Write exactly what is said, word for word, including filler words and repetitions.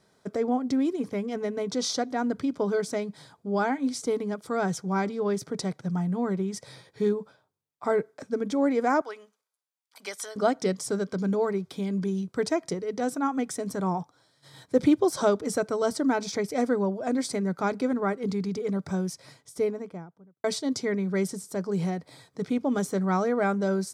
but they won't do anything. And then they just shut down the people who are saying, why aren't you standing up for us? Why do you always protect the minorities who are the majority of Abilene gets neglected so that the minority can be protected? It does not make sense at all. The people's hope is that the lesser magistrates everywhere will understand their God-given right and duty to interpose, stand in the gap. When oppression and tyranny raises its ugly head, the people must then rally around those